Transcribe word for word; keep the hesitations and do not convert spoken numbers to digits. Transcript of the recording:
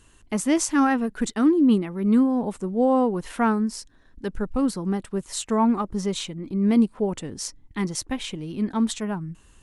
As this, however, could only mean a renewal of the war with France, the proposal met with strong opposition in many quarters, and especially in Amsterdam.